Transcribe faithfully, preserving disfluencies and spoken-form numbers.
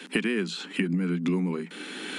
It is, he admitted gloomily.